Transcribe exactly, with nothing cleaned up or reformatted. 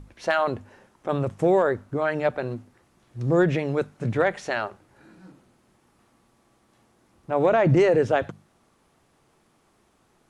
sound from the four going up and merging with the direct sound. Now what I did is I